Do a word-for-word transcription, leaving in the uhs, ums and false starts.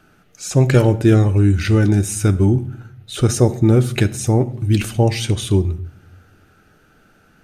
cent quarante et un rue Johannes Sabot, soixante-neuf, quatre cents, Villefranche-sur-Saône